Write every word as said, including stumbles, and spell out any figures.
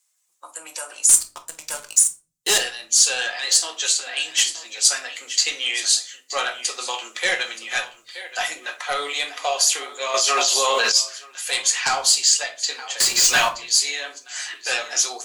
of the Middle East. Of the Middle East. Yeah, and it's uh, and it's not just an ancient thing. It's something that continues right up to the modern period. I mean, you had, I think, Napoleon passed through Gaza as well. There's the famous house he slept in, which I think is now a museum. Um, as all